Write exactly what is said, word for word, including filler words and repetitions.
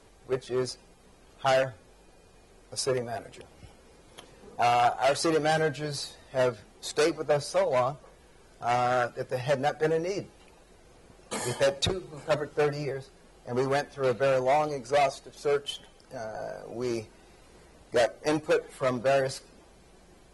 which is hire a city manager. Uh, our city managers have stayed with us so long uh, that there had not been a need. We've had two who covered thirty years, and we went through a very long, exhaustive search. Uh, we got input from various